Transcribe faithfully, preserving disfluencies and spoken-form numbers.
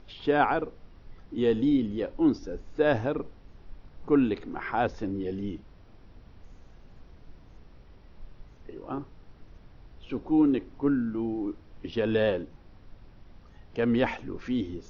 الشاعر يليل يا أنثى الساهر كلك محاسن يليل. أيوة. سكونك كله جلال كم يحلو فيه